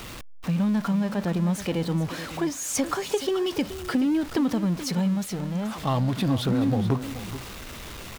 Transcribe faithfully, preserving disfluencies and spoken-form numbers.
いろんな考え方ありますけれども、これ世界的に見て国によっても多分違いますよね。あもちろんそれはもう仏